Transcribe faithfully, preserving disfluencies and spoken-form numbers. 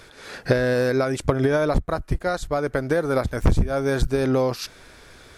Eh, la disponibilidad de las prácticas va a depender de las necesidades de los